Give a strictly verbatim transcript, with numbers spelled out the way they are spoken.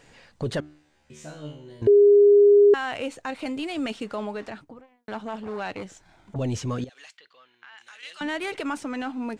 Escucha. Es Argentina y México, como que transcurren en los dos lugares. Buenísimo. ¿Y hablaste con Ariel? Con Ariel, que más o menos me